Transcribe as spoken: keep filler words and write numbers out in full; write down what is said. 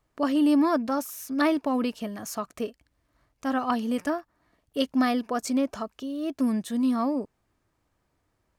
पहिले म दस माइल पौडी खेल्न सक्थेँ तर अहिले त एक माइलपछि नै थकित हुन्छु नि हौ।